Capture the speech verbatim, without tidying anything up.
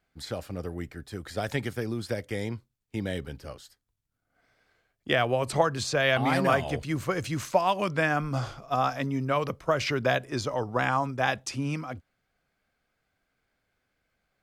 himself another week or two, because I think if they lose that game, he may have been toast. Yeah, well, it's hard to say. I mean, I like if you if you follow them uh, and you know the pressure that is around that team.